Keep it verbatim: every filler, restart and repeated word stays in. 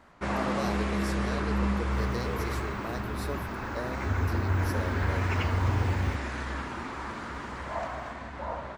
Trovare personale con competenze su Microsoft e Team Server.